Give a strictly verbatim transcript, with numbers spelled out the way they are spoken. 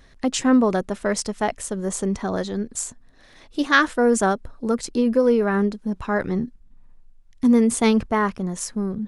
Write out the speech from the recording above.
I trembled at the first effects of this intelligence. He half rose up, looked eagerly around the apartment, and then sank back in a swoon.